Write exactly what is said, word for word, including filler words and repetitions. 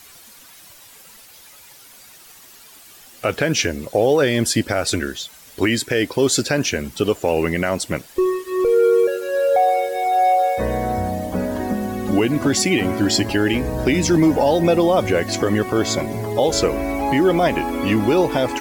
Attention all A M C passengers. Please pay close attention to the following announcement. When proceeding through security, please remove all metal objects from your person. Also, be reminded you will have to